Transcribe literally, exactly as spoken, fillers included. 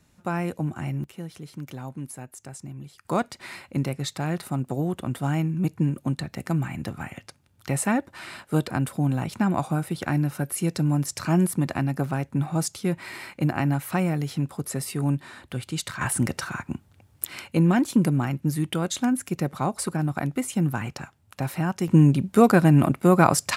Bei um einen kirchlichen Glaubenssatz, dass nämlich Gott in der Gestalt von Brot und Wein mitten unter der Gemeinde weilt. Deshalb wird an Fronleichnam auch häufig eine verzierte Monstranz mit einer geweihten Hostie in einer feierlichen Prozession durch die Straßen getragen. In manchen Gemeinden Süddeutschlands geht der Brauch sogar noch ein bisschen weiter. Da fertigen die Bürgerinnen und Bürger aus